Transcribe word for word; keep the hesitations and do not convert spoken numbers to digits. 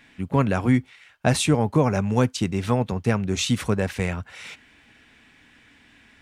du coin de la rue assure encore la moitié des ventes en termes de chiffre d'affaires.